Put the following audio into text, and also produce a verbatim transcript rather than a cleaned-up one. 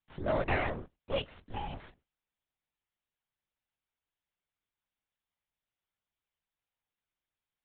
Slowdown takes place.